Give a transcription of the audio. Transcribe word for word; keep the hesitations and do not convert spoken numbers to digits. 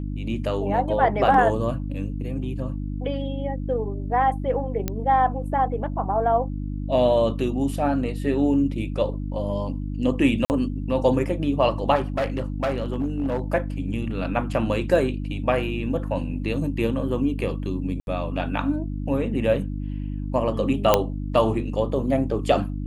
Thì đi tàu Thế nó á, nhưng mà có nếu bản mà đồ thôi, ừ, cái đấy mới đi thôi. đi từ ga Seoul đến ga Busan thì mất khoảng bao lâu? Ờ, từ Busan đến Seoul thì cậu ờ, nó tùy, nó nó có mấy cách đi, hoặc là cậu bay bay cũng được. Bay nó giống, nó cách hình như là năm trăm mấy cây ý, thì bay mất khoảng tiếng hơn tiếng, nó giống như kiểu từ mình vào Đà Nẵng Huế gì đấy. Hoặc là cậu đi Ừ. tàu, tàu thì cũng có tàu nhanh tàu chậm.